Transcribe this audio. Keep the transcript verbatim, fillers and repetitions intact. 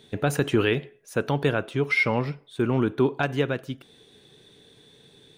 n'est pas saturée, sa température change selon le taux adiabatique.